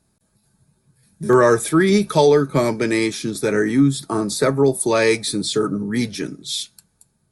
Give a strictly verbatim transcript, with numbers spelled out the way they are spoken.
There are three color combinations that are used on several flags in certain regions.